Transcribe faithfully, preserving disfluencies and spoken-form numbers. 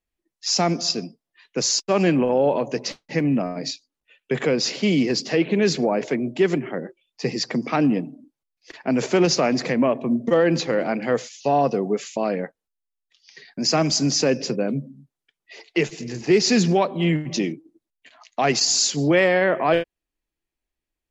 Samson, the son-in-law of the Timnites, because he has taken his wife and given her to his companion. And the Philistines came up and burned her and her father with fire. And Samson said to them, if this is what you do, I swear I